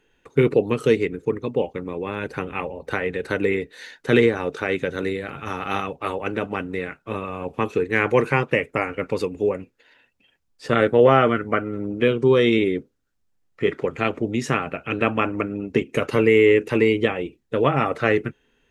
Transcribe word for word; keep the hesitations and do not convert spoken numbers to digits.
คือผมไม่เคยเห็นคนเขาบอกกันมาว่าทางอ่าวอ่าวไทยเนี่ยทะเลทะเลอ่าวไทยกับทะเลอ่าวอ่าวอ่าวอันดามันเนี่ยเอ่อความสวยงามค่อนข้างแตกต่างกันพอสมควรใช่เพราะว่ามันมันเรื่องด้วยเหตุผลทางภูมิศาสตร์อะอันดามันมันติดกับทะเลทะเลใหญ่แต่ว่าอ่าวไทยมัน